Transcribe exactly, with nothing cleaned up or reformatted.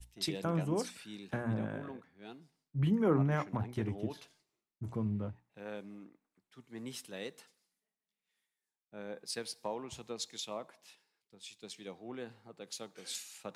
Gerçekten zor. Ee, bilmiyorum ne yapmak gerekir bu konuda. Tut mir nicht leid. Selbst Paulus hat das gesagt, dass ich das wiederhole, hat er gesagt, das